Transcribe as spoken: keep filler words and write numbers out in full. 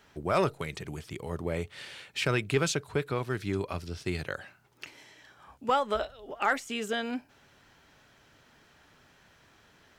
well acquainted with the Ordway. Shelley, give us a quick overview of the theater. Well, the our season